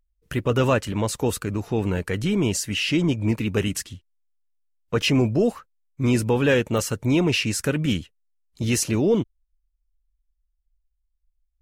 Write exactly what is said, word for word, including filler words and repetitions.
Преподаватель Московской духовной академии священник Дмитрий Борицкий. Почему Бог не избавляет нас от немощи и скорбей, если Он